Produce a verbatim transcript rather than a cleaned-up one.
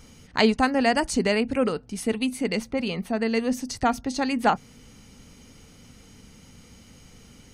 aiutandole ad accedere ai prodotti, servizi ed esperienza delle due società specializzate.